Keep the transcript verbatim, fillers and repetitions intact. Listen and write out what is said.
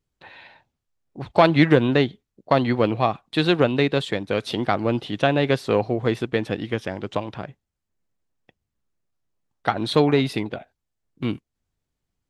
关于人类，关于文化，就是人类的选择情感问题，在那个时候会是变成一个怎样的状态？感受类型的，嗯